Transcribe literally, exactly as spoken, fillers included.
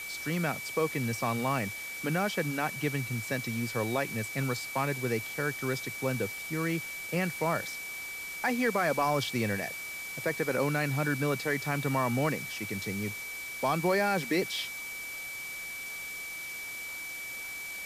stream outspokenness online, Minaj had not given consent to use her likeness and responded with a characteristic blend of fury and farce. "I hereby abolish the internet. Effective at oh nine hundred military time tomorrow morning," she continued. "Bon voyage, bitch."